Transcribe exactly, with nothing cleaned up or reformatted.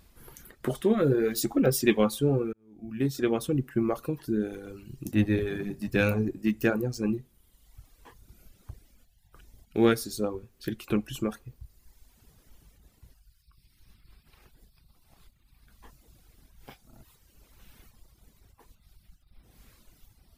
Pour toi, euh, c'est quoi la célébration euh, ou les célébrations les plus marquantes euh, des, des, des der- des dernières années? Ouais, c'est ça, ouais. Celles qui t'ont le plus marqué.